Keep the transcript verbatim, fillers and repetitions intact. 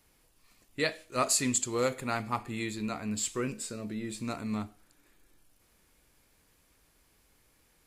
Yeah, that seems to work, and I'm happy using that in the sprints, and I'll be using that in my